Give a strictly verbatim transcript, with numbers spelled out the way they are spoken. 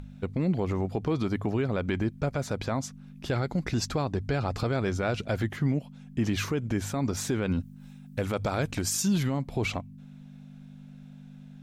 Répondre, je vous propose de découvrir la B D Papa Sapiens, qui raconte l'histoire des pères à travers les âges avec humour et les chouettes dessins de Sévanie. Elle va paraître le six juin prochain.